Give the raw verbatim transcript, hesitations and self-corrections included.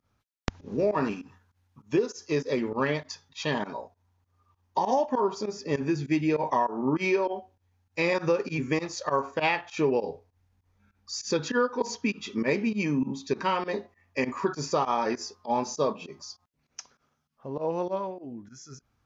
Warning, this is a rant channel. All persons in this video are real and the events are factual. Satirical speech may be used to comment and criticize on subjects. Hello, hello. This is